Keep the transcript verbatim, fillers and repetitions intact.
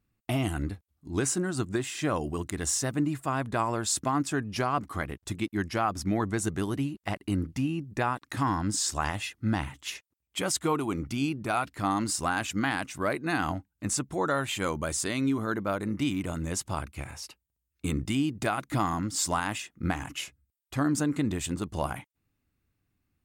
And listeners of this show will get a seventy-five dollars sponsored job credit to get your jobs more visibility at Indeed.com slash match. Just go to Indeed.com slash match right now and support our show by saying you heard about Indeed on this podcast. Indeed.com slash match. Terms and conditions apply.